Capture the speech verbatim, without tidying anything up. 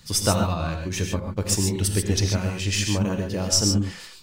to stává, jakože pak, pak si někdo zpětně říká, ježišmarja, já jsem